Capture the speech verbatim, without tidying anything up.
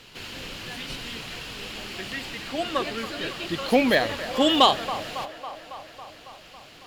Das ist die Kummerbrücke. Die Kummer. Kummer.